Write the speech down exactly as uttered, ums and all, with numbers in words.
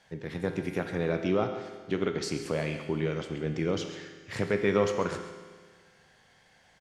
La inteligencia artificial generativa, yo creo que sí, fue ahí, julio de dos mil veintidós. G P T dos, por ejemplo.